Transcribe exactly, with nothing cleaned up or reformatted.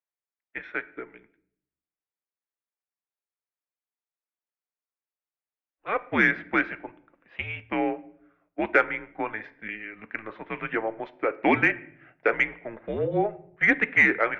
Exactamente. Ah, pues puede ser con tu cafecito, o también con este, lo que nosotros lo llamamos atole, también con jugo. Fíjate que a mi